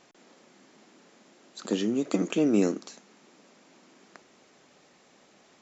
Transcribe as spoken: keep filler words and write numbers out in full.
скажи мне комплимент